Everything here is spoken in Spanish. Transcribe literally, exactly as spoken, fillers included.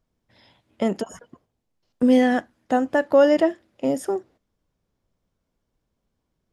Entonces me da tanta cólera eso.